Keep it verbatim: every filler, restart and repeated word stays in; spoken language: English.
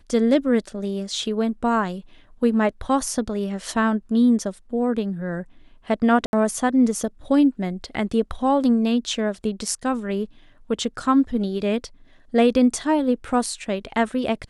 Deliberately as she went by, we might possibly have found means of boarding her, had not our sudden disappointment and the appalling nature of the discovery which accompanied it laid entirely prostrate every